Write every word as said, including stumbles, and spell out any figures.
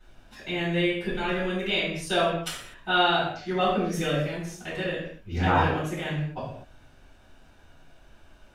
and they could not even win the game. So uh, you're welcome, U C L A fans. I did it. Yeah. I did it once again.